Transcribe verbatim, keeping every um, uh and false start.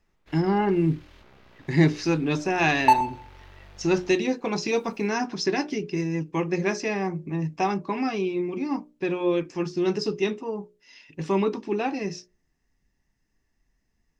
Ah, n- so- o sea, eh, Soda Stereo es conocido más que nada por Cerati, que por desgracia eh, estaba en coma y murió, pero por, durante su tiempo eh, fue muy populares.